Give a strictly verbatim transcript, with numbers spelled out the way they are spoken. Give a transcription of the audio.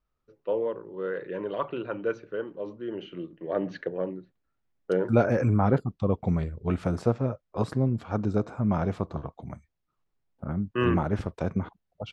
تتطور، ويعني العقل الهندسي، فاهم قصدي؟ مش المهندس كمهندس، فاهم؟ لا، المعرفة التراكمية والفلسفة أصلا في حد ذاتها معرفة تراكمية. تمام، امم. المعرفة بتاعتنا إحنا